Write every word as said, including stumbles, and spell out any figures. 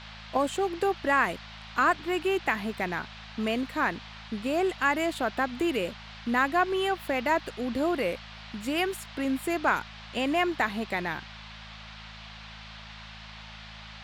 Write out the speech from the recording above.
ᱚᱥᱳᱠ ᱫᱚ ᱯᱨᱟᱭ ᱟᱫ ᱨᱮᱜᱮᱭ ᱛᱟᱦᱮᱸᱠᱟᱱᱟ, ᱢᱮᱱᱠᱷᱟᱱ ᱜᱮᱞ ᱟᱨᱮ ᱥᱚᱛᱟᱵᱫᱤ ᱨᱮ ᱱᱟᱜᱟᱢᱤᱭᱟᱹ ᱯᱷᱮᱰᱟᱛ ᱩᱰᱷᱟᱹᱣ ᱨᱮ ᱡᱮᱢᱥ ᱯᱨᱤᱱᱥᱮᱯ ᱟᱜ ᱮᱱᱮᱢ ᱛᱟᱦᱮᱸᱠᱟᱱᱟ ᱾